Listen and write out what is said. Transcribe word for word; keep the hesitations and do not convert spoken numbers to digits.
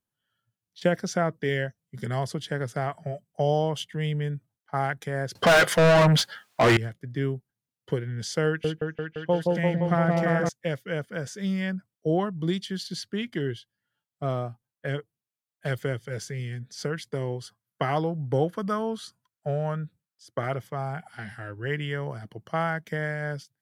Check us out there. You can also check us out on all streaming podcast platforms. All you have to do, put in the search, Post Game Podcast, F F S N, or Bleachers to Speakers, uh, F F S N. Search those. Follow both of those on Spotify, iHeartRadio, Apple Podcasts,